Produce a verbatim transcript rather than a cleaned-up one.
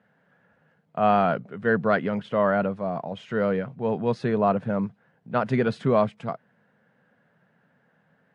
Uh, a very bright young star out of uh, Australia. We'll we'll see a lot of him. Not to get us too off.